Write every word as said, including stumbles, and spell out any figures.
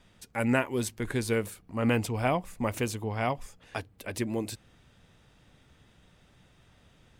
And that was because of my mental health, my physical health. I, I didn't want to